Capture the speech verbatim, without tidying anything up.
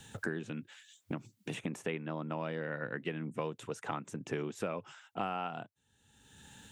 Rutgers and, you know, Michigan State and Illinois are, are getting votes, Wisconsin too. So, uh,